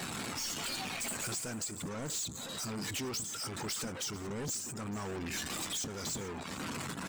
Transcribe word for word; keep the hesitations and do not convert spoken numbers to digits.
Estan situats al just al costat sud-oest del Meüll, sota seu.